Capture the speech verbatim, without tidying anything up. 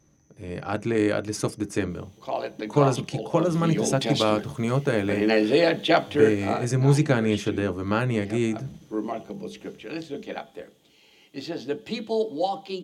עד, ל, עד לסוף דצמבר. כל הז... כי כל הזמן התעסקתי בתוכניות האלה, באיזה מוזיקה אני אשדר ומה אני אגיד. It says the people walking